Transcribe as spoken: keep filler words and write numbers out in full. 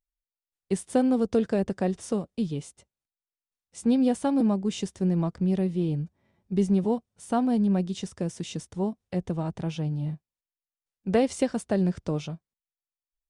Из ценного только это кольцо и есть. С ним я самый могущественный маг мира Вейн, без него самое немагическое существо этого отражения. Да и всех остальных тоже.